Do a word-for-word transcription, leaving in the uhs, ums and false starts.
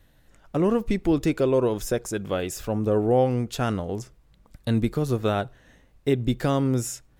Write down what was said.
A lot of people take a lot of sex advice from the wrong channels, and because of that, it becomes